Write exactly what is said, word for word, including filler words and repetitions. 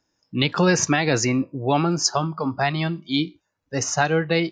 Nicholas Magazine, Woman's Home Companion y The Saturday